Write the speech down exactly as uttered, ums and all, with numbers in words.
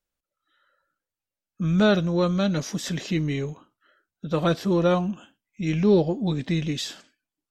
Mmaren waman ɣef uselkim-iw, dɣa tura iluɣ ugdil-is.